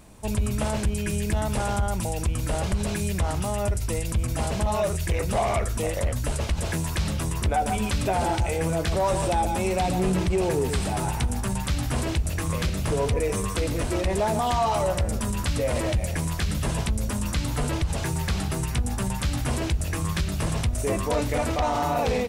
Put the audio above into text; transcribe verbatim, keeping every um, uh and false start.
Mima, mima, mamo, mima, mima, morte, mima, morte, morte. La vita è una cosa meravigliosa e dovreste vedere la morte. Se puoi campare